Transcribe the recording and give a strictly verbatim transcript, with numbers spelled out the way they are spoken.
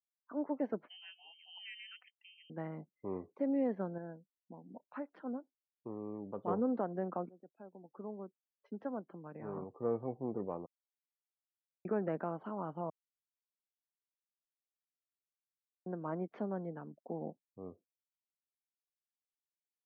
한국에서 네. 음. 테뮤에서는 막 막 팔천 원? 음 맞아. 만 원도 안 되는 가격에 팔고 뭐 그런 거 진짜 많단 말이야. 음 그런 상품들 많아. 이걸 내가 사 와서 는 만 이천 원이 남고 응.